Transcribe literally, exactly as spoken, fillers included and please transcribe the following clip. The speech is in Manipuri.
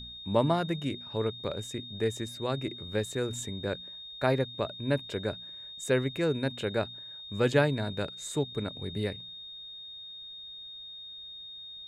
ꯃꯃꯥꯗꯒꯤ ꯍꯧꯔꯛꯄ ꯑꯁꯤ ꯗꯦꯁꯤꯁ꯭ꯋꯥꯒꯤ ꯚꯦꯁꯦꯜꯁꯤꯡꯗ ꯀꯥꯏꯔꯛꯄ ꯅꯠꯇ꯭ꯔꯒ ꯁꯔꯚꯤꯀꯦꯜ ꯅꯠꯇ꯭ꯔꯒ ꯚꯥꯖꯥꯏꯅꯥꯗ ꯁꯣꯛꯄꯅ ꯑꯣꯏꯕ ꯌꯥꯏ꯫